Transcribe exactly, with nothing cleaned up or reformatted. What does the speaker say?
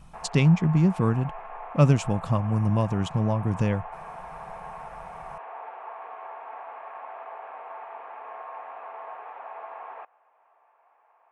danger be averted, others will come when the mother is no longer there.